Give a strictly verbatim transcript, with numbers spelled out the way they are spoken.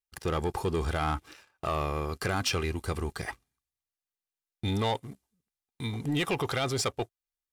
ktorá v obchodoch hrá, kráčali ruka v ruke? No, niekoľkokrát sme sa